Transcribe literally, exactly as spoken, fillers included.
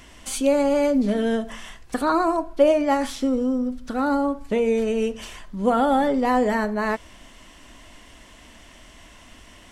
Sienne, trempez la soupe, trempez, voilà la marque.